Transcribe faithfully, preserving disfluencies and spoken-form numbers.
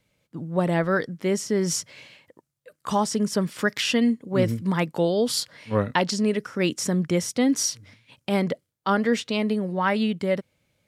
whatever, this is causing some friction with mm-hmm. my goals. Right. I just need to create some distance mm-hmm. and understanding why you did